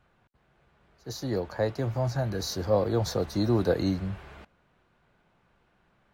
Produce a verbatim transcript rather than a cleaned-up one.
这是有开电风扇的时候用手机录的音。